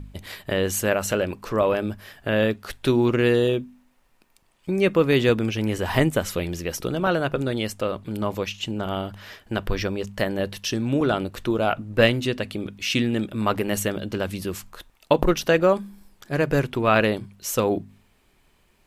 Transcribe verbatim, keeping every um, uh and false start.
z Russellem Crowe'em, który nie powiedziałbym, że nie zachęca swoim zwiastunem, ale na pewno nie jest to nowość na, na poziomie Tenet czy Mulan, która będzie takim silnym magnesem dla widzów. Oprócz tego repertuary są